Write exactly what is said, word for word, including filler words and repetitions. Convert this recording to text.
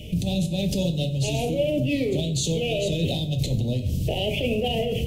Vijf buitenlanders. Find sort of out amicably. I think that is